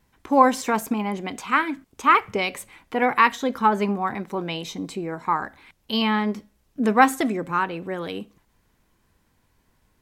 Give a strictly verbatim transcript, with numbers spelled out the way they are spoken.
poor stress management ta- tactics that are actually causing more inflammation to your heart and the rest of your body, really.